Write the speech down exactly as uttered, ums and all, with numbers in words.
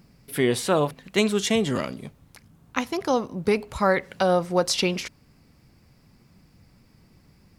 for yourself, things will change around you. I think a big part of what's changed